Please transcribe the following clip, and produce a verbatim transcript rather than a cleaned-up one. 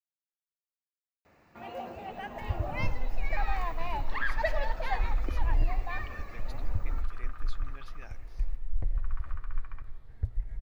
En diferentes universidades.